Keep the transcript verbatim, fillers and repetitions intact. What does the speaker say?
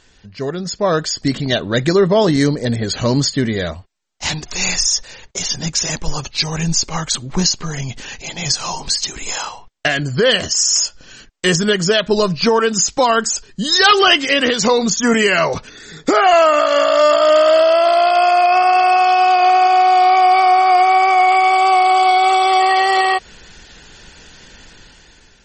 Jordin Sparks speaking at regular volume in his home studio. And this is an example of Jordin Sparks whispering in his home studio. And this is an example of Jordin Sparks yelling in his home studio.